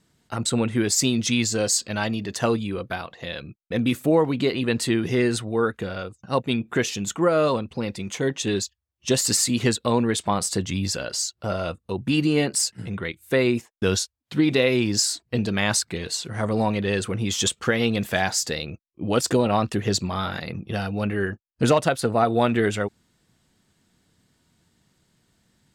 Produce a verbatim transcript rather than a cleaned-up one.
I'm someone who has seen Jesus and I need to tell you about him. And before we get even to his work of helping Christians grow and planting churches, just to see his own response to Jesus of obedience and great faith, those three days in Damascus, or however long it is, when he's just praying and fasting, what's going on through his mind? You know, I wonder, there's all types of I wonders. Or